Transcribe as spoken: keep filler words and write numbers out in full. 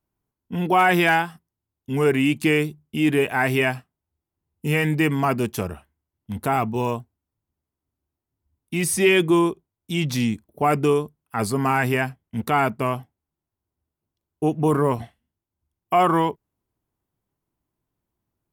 Ngwaahịa nwere ike ire ahịa ihe ndị mmadụ chọrọ. Nke abụọ, isi ego iji kwado azụmahịa. Nke atọ, ụkpụrụ ọrụ